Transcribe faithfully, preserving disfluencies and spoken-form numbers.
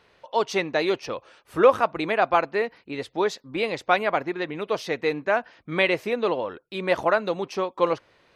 ochenta y ocho. Floja primera parte y después bien España a partir del minuto setenta, mereciendo el gol y mejorando mucho con los